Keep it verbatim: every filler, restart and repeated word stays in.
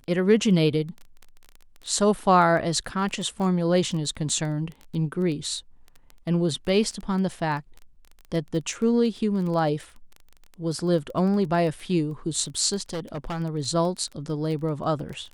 It originated, so far as conscious formulation is concerned, in Greece, and was based upon the fact that the truly human life was lived only by a few who subsisted upon the results of the labor of others.